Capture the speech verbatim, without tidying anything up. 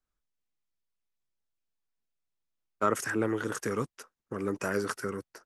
تعرف تحلها من غير اختيارات ولا انت عايز اختيارات؟